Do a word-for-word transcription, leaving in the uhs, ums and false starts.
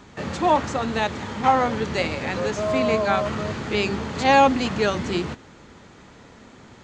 Talks on that horrible day and this feeling of being terribly guilty.